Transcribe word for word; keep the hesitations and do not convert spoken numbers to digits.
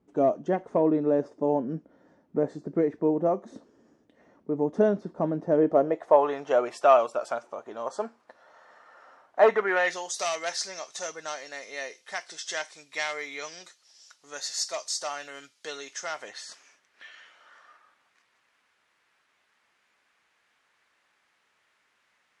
We've got Jack Foley and Les Thornton versus the British Bulldogs, with alternative commentary by Mick Foley and Joey Styles. That sounds fucking awesome. A W A's All-Star Wrestling, October nineteen eighty-eight. Cactus Jack and Gary Young versus Scott Steiner and Billy Travis.